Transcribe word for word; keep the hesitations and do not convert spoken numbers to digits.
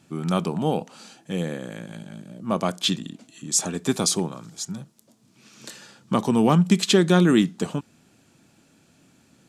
なども、えーまあ、バッチリされてたそうなんですね。まあ、このワンピクチャーギャラリーって